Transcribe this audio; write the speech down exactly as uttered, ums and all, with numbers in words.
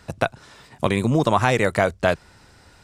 että oli niin kuin muutama häiriökäyttäjä.